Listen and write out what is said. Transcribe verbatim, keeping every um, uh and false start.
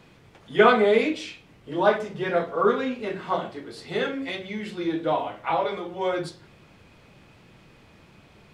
Young age, he liked to get up early and hunt. It was him and usually a dog out in the woods